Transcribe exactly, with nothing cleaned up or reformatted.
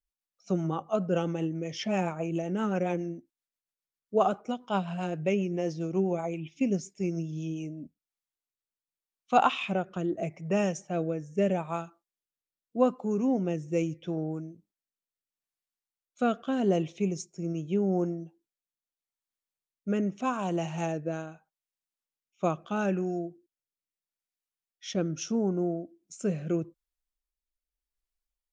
ثم أضرم المشاعل نارًا وأطلقها بين زروع الفلسطينيين، فأحرق الأكداس والزرع وكروم الزيتون. فقال الفلسطينيون: من فعل هذا؟ فقالوا: شمشون صهر